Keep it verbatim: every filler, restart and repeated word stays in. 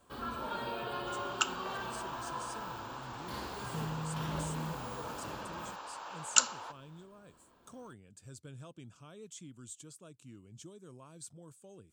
And simplifying your life. Corient has been helping high achievers just like you enjoy their lives more fully.